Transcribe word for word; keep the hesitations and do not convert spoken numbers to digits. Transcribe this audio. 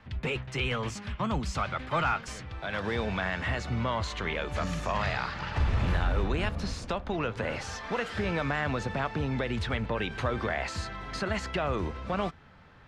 Big deals on all cyber products. And a real man has mastery over fire. No, we have to stop all of this. What if being a man was about being ready to embody progress? So let's go. One or